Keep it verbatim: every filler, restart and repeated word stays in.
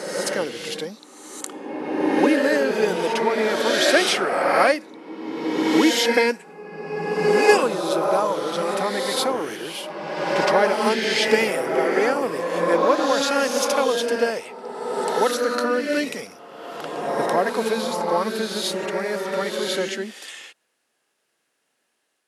That's kind of interesting. We live in the twenty-first century, right? We've spent millions of dollars on atomic accelerators to try to understand our reality. And what do our scientists tell us today? What's the current thinking? The particle physicists, the quantum physicists in the twentieth and twenty-first century